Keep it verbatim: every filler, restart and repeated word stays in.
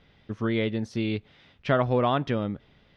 free agency, try to hold on to him.